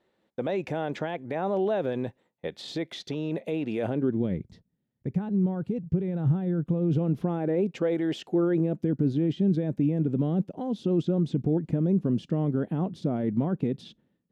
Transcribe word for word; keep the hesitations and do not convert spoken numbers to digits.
The May contract down eleven at sixteen eighty a hundredweight. The cotton market put in a higher close on Friday. Traders squaring up their positions at the end of the month. Also some support coming from stronger outside markets.